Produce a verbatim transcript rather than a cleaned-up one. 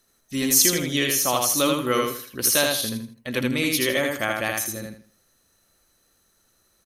The ensuing years saw slow growth, recession, and a major aircraft accident.